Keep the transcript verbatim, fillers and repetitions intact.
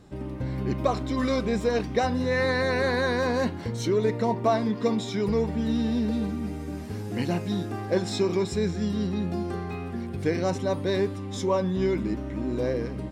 Et partout le désert gagnait, sur les campagnes comme sur nos vies. Mais la vie, elle se ressaisit, terrasse la bête, soigne les plaies.